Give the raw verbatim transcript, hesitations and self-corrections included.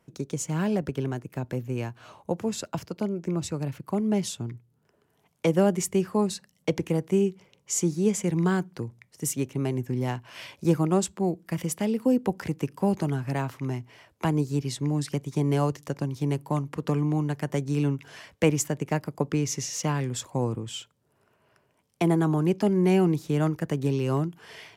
και σε άλλα επαγγελματικά πεδία, όπως αυτό των δημοσιογραφικών μέσων. Εδώ αντιστοίχως επικρατεί σιγεία σειρμάτου στη συγκεκριμένη δουλειά, γεγονός που καθιστά λίγο υποκριτικό το να γράφουμε πανηγυρισμούς για τη γενναιότητα των γυναικών που τολμούν να καταγγείλουν περιστατικά κακοποίησης σε άλλους χώρους. Εν αναμονή των νέων ηχηρών καταγγελιών,